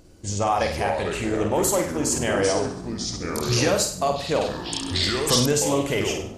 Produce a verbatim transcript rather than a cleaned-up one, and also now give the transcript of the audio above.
exotic happened here, the most likely scenario, just uphill from this location.